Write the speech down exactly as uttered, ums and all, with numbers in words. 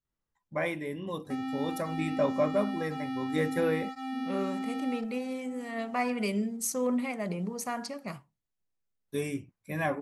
bay đến một thành phố xong đi tàu cao tốc lên thành phố kia chơi ấy. Ừ, thế thì mình đi ờ, bay đến Seoul hay là đến Busan trước nhỉ? Tùy, cái nào